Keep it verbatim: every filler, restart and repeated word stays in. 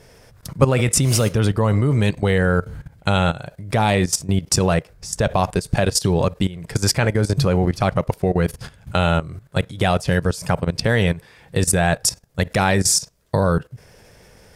but like, it seems like there's a growing movement where uh, guys need to like step off this pedestal of being, because this kind of goes into like what we talked about before with um, like egalitarian versus complementarian, is that like guys are